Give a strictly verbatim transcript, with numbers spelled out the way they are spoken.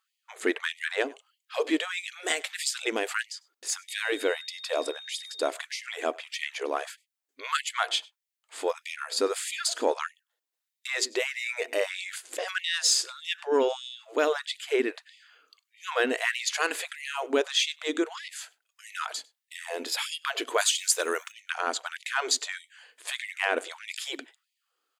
on Freedomain Radio. Hope you're doing magnificently, my friends. Some very, very detailed and interesting stuff can truly help you change your life. Much, much for the better. So the first caller is dating a feminist, liberal, well-educated woman, and he's trying to figure out whether she'd be a good wife or not. And there's a whole bunch of questions that are important to ask when it comes to figuring out if you want to keep